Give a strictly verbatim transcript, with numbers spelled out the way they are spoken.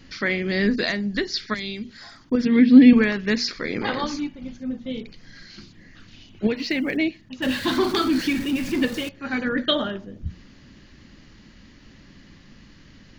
frame is, and this frame was originally where this frame is. How long do you think it's gonna take? What'd you say, Brittany? I said, how long do you think it's gonna take for her to realize it?